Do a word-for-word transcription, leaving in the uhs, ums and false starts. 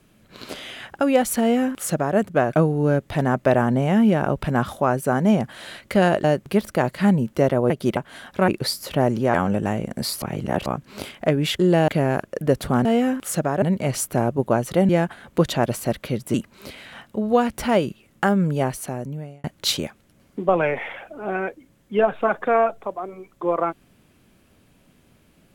ئەو یاسایە سەبارەت بە ئەو پەنابەرانەیە یا ئەو پەناخوازانەیە کە لە گردگاکانی دەرەوەی گیرە ڕای ئوسترالیاون لەلایەن ئوسترالیاوە ئەویش لە کە دەتوانایە سەبارەت ئێستا بگوازرێن یا بۆ چارەسەرکردی. واتای ئەم یاسا نوێیە چییە؟ بەڵێ یاساکە طبعاً گۆڕان